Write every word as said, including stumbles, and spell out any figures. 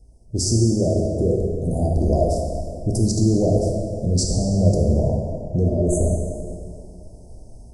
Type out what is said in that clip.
The city led a good and happy life, with his dear wife and his kind mother-in-law living with him.